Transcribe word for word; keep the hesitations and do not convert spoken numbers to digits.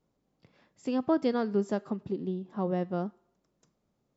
Singapore did not lose out completely however